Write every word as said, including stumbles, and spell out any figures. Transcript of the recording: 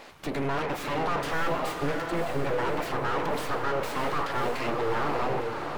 Die Gemeinde Feldertal ist Mitglied im Gemeindeverwaltungsverband Feldertal-Kelbejaren.